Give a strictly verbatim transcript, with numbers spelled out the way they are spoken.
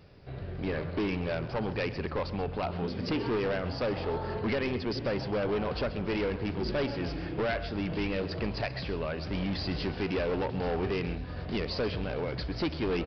you know, being um, promulgated across more platforms, particularly around social. We're getting into a space where we're not chucking video in people's faces, we're actually being able to contextualize the usage of video a lot more within, you know, social networks particularly.